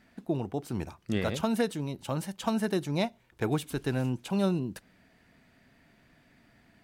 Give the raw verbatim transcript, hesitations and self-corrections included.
특공으로 뽑습니다. 그러니까 예. 천세 중에 전세 천세대 중에 백오십 세 때는 청년